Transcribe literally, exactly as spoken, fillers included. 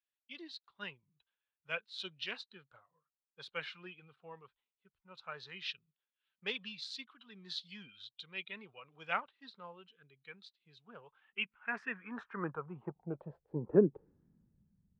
It is claimed that suggestive power, especially in the form of hypnotization, may be secretly misused to make anyone, without his knowledge and against his will, a passive instrument of the hypnotist's intent.